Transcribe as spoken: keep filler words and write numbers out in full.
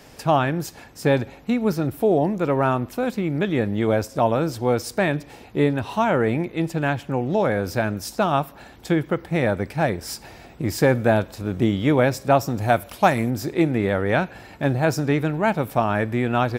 Times said he was informed that around thirty million U S dollars were spent in hiring international lawyers and staff to prepare the case. He said that the U S doesn't have claims in the area and hasn't even ratified the United